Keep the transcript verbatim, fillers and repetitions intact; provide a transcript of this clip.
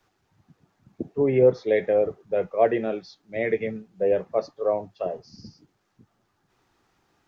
Two years later, the Cardinals made him their first-round choice.